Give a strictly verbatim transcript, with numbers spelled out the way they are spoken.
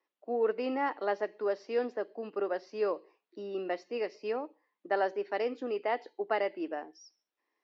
Coordina les actuacions de comprovació i investigació de les diferents unitats operatives.